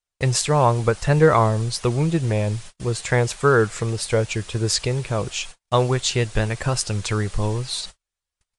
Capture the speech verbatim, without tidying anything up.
In strong but tender arms the wounded man was transferred from the stretcher to the skin couch on which he had been accustomed to repose.